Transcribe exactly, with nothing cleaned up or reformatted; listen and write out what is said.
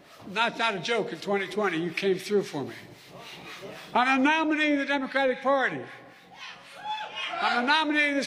Not, not a joke, in twenty twenty, you came through for me. I'm a nominee of the Democratic Party. I'm a nominee of the